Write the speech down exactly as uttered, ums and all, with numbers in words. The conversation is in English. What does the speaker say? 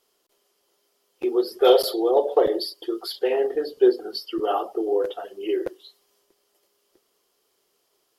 He was thus well placed to expand his business throughout the wartime years.